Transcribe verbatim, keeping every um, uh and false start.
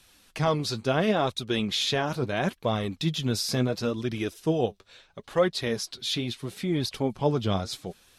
comes a day after being shouted at by Indigenous Senator Lydia Thorpe, a protest she's refused to apologise for.